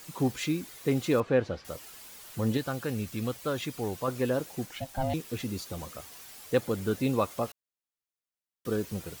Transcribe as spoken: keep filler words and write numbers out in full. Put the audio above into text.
खुबशीं तेंची अफेर्स आसतात. म्हणजे तांकां नितिमत्ता अशी पळोवपाक गेल्यार खुबशांनी अशी दिसता म्हाका. ते पद्दतीन वागपाक प्रयत्न करतात.